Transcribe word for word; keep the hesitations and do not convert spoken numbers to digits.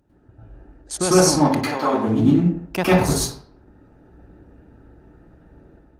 soixante-quatorze mille quatre cents.